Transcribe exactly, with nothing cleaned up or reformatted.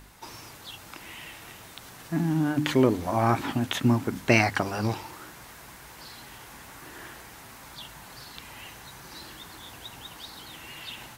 Uh, it's a little off. Let's move it back a little.